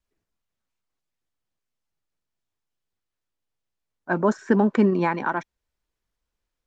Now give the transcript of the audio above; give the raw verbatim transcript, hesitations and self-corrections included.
بص، ممكن يعني ارشح